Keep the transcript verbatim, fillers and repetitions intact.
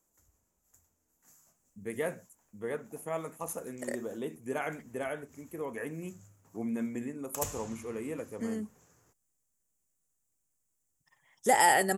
بجد بجد فعلا حصل ان اللي بقى لقيت دراعي دراعي الاتنين كده واجعيني ومنملين لفتره ومش قليله كمان. لا انا